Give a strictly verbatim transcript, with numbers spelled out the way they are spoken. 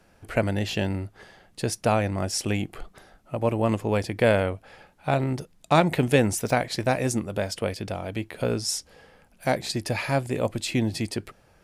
premonition, just die in my sleep. Uh, what a wonderful way to go. And I'm convinced that actually that isn't the best way to die, because actually to have the opportunity to